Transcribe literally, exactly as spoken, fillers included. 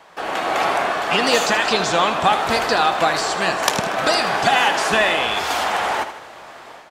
In the attacking zone, puck picked up by Smith. Big pad save.